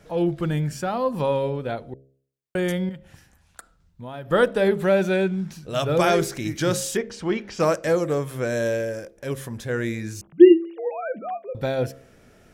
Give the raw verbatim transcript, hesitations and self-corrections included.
opening salvo that we're doing my birthday present. Lebowski, no. Just six weeks out of uh, out from Terry's. Lebowski.